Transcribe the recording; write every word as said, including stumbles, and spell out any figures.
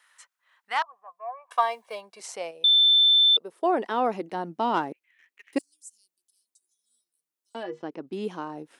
That was a very fine thing to say. But before an hour had gone by, the fiddler's head began to buzz like a beehive.